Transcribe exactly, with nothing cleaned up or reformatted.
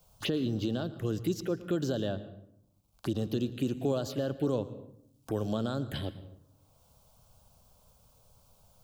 आमच्या इंजिनाक भलतीच कटकट जाल्या. कितें तरी किरकोळ आसल्यार पुरो, पूण मनांत धाक.